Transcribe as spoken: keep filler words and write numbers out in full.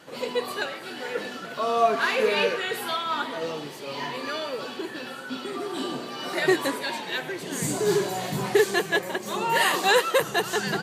It's not even written. Oh shit. I hate this song. I love this song. I know. We have this discussion every time. Oh.